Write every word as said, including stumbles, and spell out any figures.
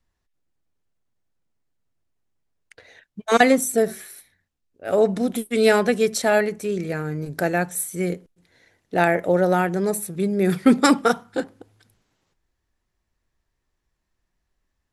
Maalesef o bu dünyada geçerli değil yani. Galaksiler oralarda nasıl bilmiyorum ama